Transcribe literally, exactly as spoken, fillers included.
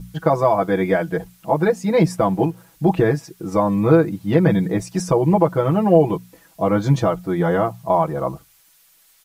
kaza haberi geldi. Adres yine İstanbul. Bu kez zanlı Yemen'in eski savunma bakanının oğlu. Aracın çarptığı yaya ağır yaralı.